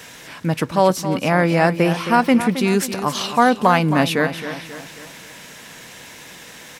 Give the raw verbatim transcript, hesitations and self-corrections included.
metropolitan area, they have introduced a hardline measure